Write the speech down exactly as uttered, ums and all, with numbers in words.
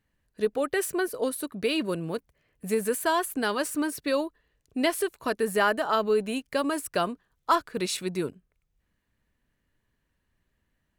رپورٹَس منٛز اوسُکھ بیٚیہِ وونمُت زِ زٕ ساس نَوَس منٛز پیوٚو نٮ۪صٕف کھۄتہٕ زِیٛادٕ آبٲدی کم از کم اکھ رشوٕ دِیُن۔